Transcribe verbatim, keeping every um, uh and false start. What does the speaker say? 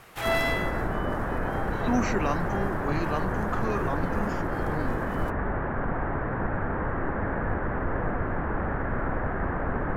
苏氏狼蛛为狼蛛科狼蛛属的动物。